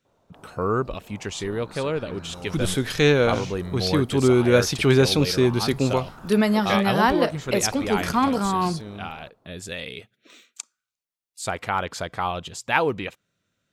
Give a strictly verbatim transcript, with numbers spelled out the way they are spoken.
curb a future serial killer that would just give them probably more aussi autour de, de la sécurisation de ces, de ces convois. De manière générale, est-ce qu'on peut craindre un... Uh, as a psychotic psychologist, that would be a